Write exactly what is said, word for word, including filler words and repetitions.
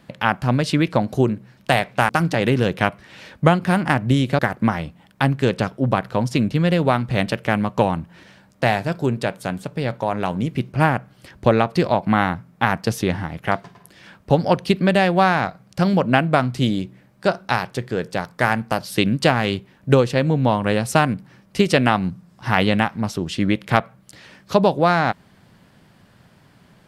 อาจทำให้ชีวิตของคุณแตกต่างตั้งใจได้เลยครับบางครั้งอาจดีครับโอกาสใหม่อันเกิดจากอุบัติของสิ่งที่ไม่ได้วางแผนจัดการมาก่อนแต่ถ้าคุณจัดสรรทรัพยากรเหล่านี้ผิดพลาดผลลัพธ์ที่ออกมาอาจจะเสียหายครับผมอดคิดไม่ได้ว่าทั้งหมดนั้นบางทีก็อาจจะเกิดจากการตัดสินใจโดยใช้มุมมองระยะสั้นที่จะนำหายนะมาสู่ชีวิตครับเขาบอกว่า